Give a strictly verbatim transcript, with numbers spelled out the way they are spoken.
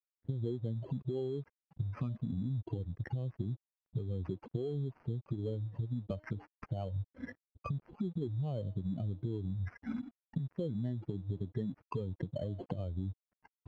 They then today, in trying to important classes, there was a clear mistake to learn heavy buttress power, considerably higher than other buildings, and so Mansfield was against growth of aged ivy.